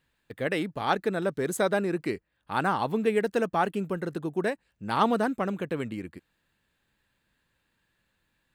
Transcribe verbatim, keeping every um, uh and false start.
கடை பார்க்க நல்லா பெருசா தான் இருக்கு, ஆனா அவங்க இடத்துல பார்க்கிங் பண்றதுக்கு கூட நாம தான் பணம் கட்ட வேண்டியிருக்கு.